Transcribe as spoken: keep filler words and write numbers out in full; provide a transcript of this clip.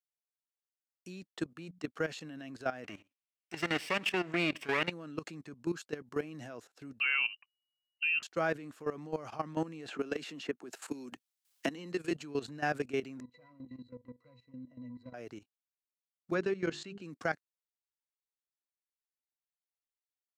Eat to Beat Depression and Anxiety is an essential read for anyone looking to boost their brain health through striving for a more harmonious relationship with food and individuals navigating the challenges of depression and anxiety. Whether you're seeking practice